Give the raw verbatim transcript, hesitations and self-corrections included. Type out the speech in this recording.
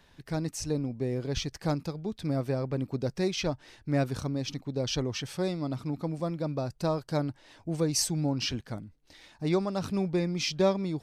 כאן אצלנו ברשת כאן תרבות, מאה וארבע נקודה תשע, מאה וחמש נקודה שלוש אף אם, אנחנו כמובן גם באתר כאן וביישומון של כאן. היום אנחנו במשדר מיוחד.